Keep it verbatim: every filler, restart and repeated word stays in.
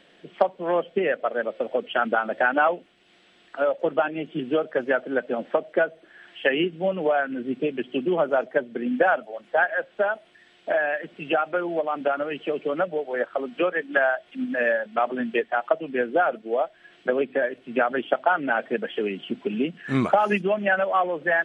سەد ڕۆژتەیە پەڕێ بەسەر خۆ پیشاندانەکانە و قوربانیەکی زۆر کە زیاتر لە پێنج سەد کەس شەهید بوون و نزیکەی بیست و دوو هەزار کەس بریندار بوون. تا ئێستا استیجابە و وەڵامدانەوەی کەوتۆ نەبووە بۆیە خەڵک جۆرێک لە با بڵێن بێتاقەت و بێزار بووە لەوەی کە استیجابەی شەقام ناکرێت بە شێوەیەکی کولی. خاڵی دووەمیانە و ئاڵۆزیان